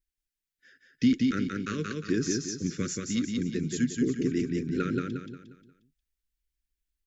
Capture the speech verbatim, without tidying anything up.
Die Antarktis umfasst die um den Südpol gelegenen Land